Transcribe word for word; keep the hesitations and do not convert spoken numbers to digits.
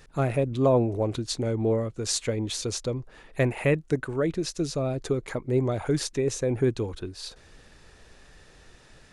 I had long wanted to know more of this strange system, and had the greatest desire to accompany my hostess and her daughters.